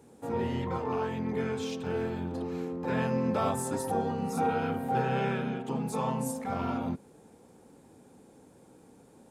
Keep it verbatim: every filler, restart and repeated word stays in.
Liebe eingestellt, denn das ist unsere Welt und sonst gar